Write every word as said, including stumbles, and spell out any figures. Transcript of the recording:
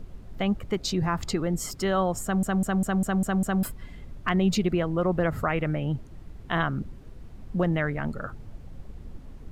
think that you have to instill some, some, some, some, some, some, some, I need you to be a little bit afraid of me um, when they're younger.